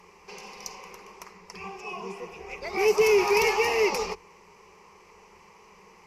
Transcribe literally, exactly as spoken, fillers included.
Ready, ready!